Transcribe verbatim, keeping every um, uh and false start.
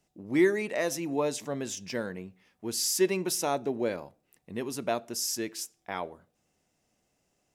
wearied as he was from his journey, was sitting beside the well, and it was about the sixth hour.